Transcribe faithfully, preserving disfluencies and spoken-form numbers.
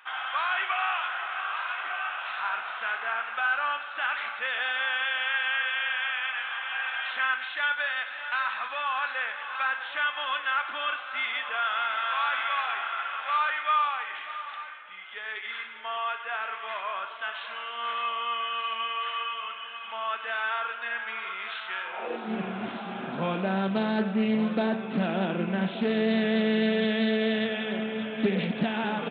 وای وای حرف زدن برام سخته چند شب احوال بچه‌مو نپرسیدم وای وای وای وای دیگه این مادر واسشون مادر نمیشه حالم از این بدتر نشه بهتر